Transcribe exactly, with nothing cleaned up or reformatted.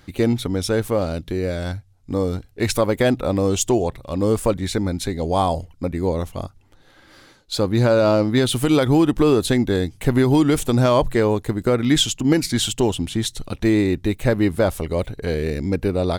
Igen, som jeg sagde før, at det er noget ekstravagant og noget stort, og noget folk de simpelthen tænker, wow, når de går derfra. Så vi har, vi har selvfølgelig lagt hovedet i blød og tænkt, kan vi overhovedet løfte den her opgave, kan vi gøre det lige så, mindst lige så stort som sidst? Og det, det kan vi i hvert fald godt øh, med det, der er